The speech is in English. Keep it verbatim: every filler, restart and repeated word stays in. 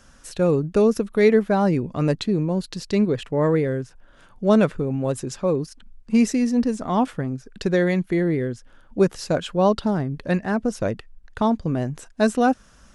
bestowed those of greater value on the two most distinguished warriors, one of whom was his host, he seasoned his offerings to their inferiors with such well-timed and apposite compliments as left